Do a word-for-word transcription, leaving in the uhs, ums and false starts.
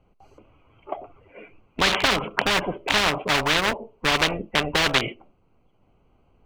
My son's closest pals are Will, Robin, and Debbie.